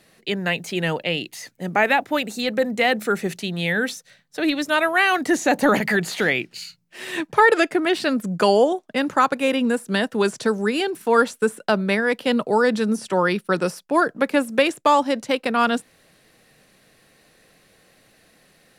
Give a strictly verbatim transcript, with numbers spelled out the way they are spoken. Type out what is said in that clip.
in nineteen oh eight. And by that point, he had been dead for fifteen years, so he was not around to set the record straight. Part of the commission's goal in propagating this myth was to reinforce this American origin story for the sport because baseball had taken on a